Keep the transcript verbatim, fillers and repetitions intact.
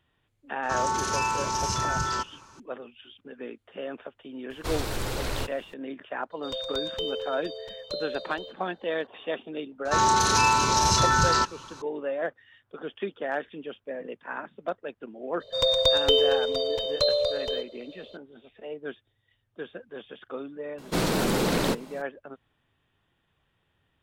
Uh, we got the podcast, well, it was just maybe ten, fifteen years ago, at the Session Neil Chapel in Screw from the town. But there's a pinch point there at the Session Neil Bridge. I'm supposed to go there because two cars can just barely pass, a bit like the moor. And um, it's very, very dangerous. And as I say, there's there's a, there's a school there, there's a there, and